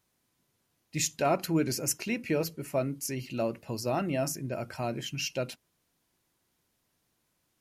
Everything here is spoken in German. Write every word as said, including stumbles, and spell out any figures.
Die Statue des Asklepios befand sich laut Pausanias in der arkadischen Stadt.